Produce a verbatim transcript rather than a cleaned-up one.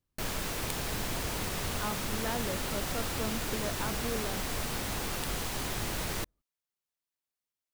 Avu la le fefefem kple abo la.